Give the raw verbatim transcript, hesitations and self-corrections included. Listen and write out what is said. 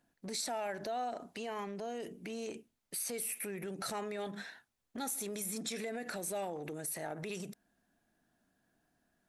Dışarıda bir anda bir ses duydun, kamyon, nasıl diyeyim, bir zincirleme kaza oldu mesela. Biri